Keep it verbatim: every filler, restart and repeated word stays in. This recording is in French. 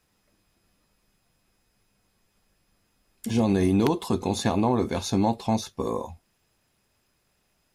J'en ai une autre concernant le versement transport.